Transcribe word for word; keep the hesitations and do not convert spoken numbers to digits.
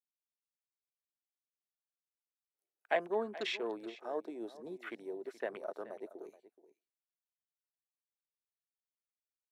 I'm going to show you how to use Neat Video the semi-automatic way.